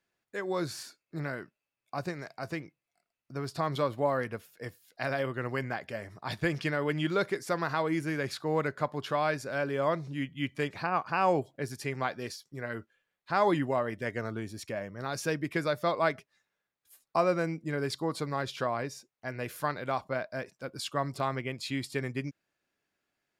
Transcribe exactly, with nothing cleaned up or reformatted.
It was, you know, I think that, I think there was times I was worried if, if L A were going to win that game. I think, you know, when you look at some of how easily they scored a couple tries early on, you you think, how how is a team like this, you know, how are you worried they're going to lose this game? And I say, because I felt like, other than, you know, they scored some nice tries and they fronted up at, at, at the scrum time against Houston and didn't